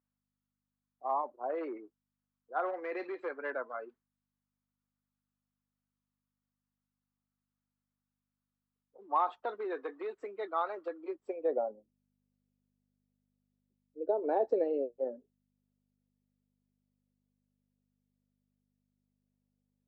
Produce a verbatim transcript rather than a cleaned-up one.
हाँ भाई, यार वो मेरे भी फेवरेट है भाई। वो मास्टर भी है, जगजीत सिंह के गाने, जगजीत सिंह के गाने। इनका मैच नहीं है।